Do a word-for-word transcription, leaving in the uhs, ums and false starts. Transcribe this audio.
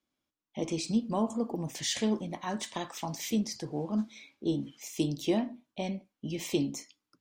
Het is niet mogelijk om een verschil in de uitspraak van vind te horen in vind je en je vindt.